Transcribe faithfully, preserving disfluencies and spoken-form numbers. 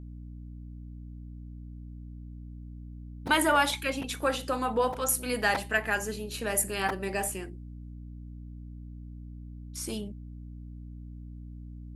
Mas eu acho que a gente cogitou uma boa possibilidade para caso a gente tivesse ganhado a Mega Sena. Sim.